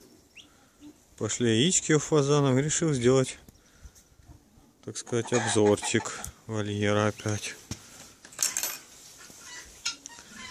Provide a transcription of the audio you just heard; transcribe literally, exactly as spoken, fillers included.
Пошли яички у фазанов. Решил сделать, так сказать, обзорчик вольера опять.